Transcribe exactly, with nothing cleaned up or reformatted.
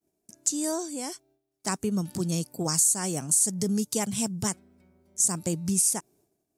Kecil ya, tapi mempunyai kuasa yang sedemikian hebat sampai bisa